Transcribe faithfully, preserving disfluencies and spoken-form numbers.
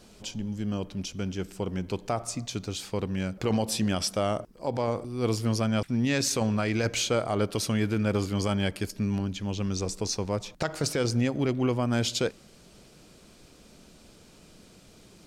Czyli mówimy o tym, czy będzie w formie dotacji, czy też w formie promocji miasta. Oba rozwiązania nie są najlepsze, ale to są jedyne rozwiązania, jakie w tym momencie możemy zastosować. Ta kwestia jest nieuregulowana jeszcze.